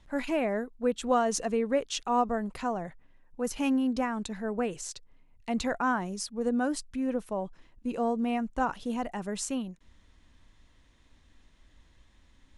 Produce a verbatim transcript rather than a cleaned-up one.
Her hair, which was of a rich auburn color, was hanging down to her waist, and her eyes were the most beautiful the old man thought he had ever seen.